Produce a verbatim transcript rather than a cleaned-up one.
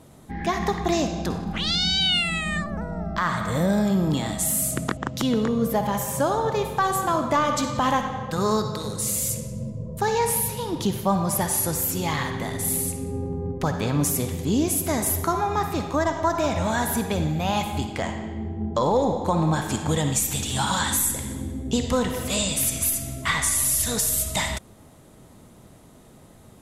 Gato preto. Aranhas, que usa vassoura e faz maldade para todos. Foi assim que fomos associadas. Podemos ser vistas como uma figura poderosa e benéfica, ou como uma figura misteriosa e por vezes assustadora.